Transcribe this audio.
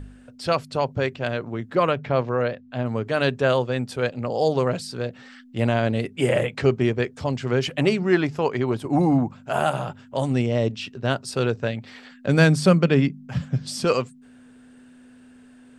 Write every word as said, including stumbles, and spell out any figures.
a tough topic. Uh, we've got to cover it, and we're going to delve into it and all the rest of it, you know, and it, yeah, it could be a bit controversial. And he really thought he was, ooh, ah, on the edge, that sort of thing. And then somebody sort of